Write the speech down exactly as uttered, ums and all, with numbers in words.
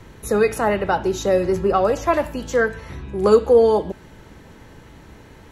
So excited about these shows is we always try to feature local